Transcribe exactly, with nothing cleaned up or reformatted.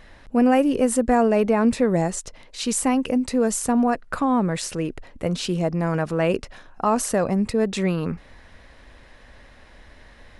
When Lady Isabel lay down to rest, she sank into a somewhat calmer sleep than she had known of late, also into a dream.